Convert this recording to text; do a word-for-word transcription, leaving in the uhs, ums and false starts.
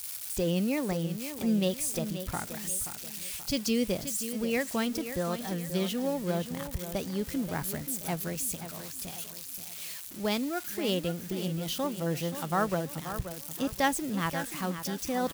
Stay in your lane and make steady progress. To do this, we are going to build a visual roadmap that you can reference every single day. When we're creating the initial version of our roadmap, it doesn't matter how detailed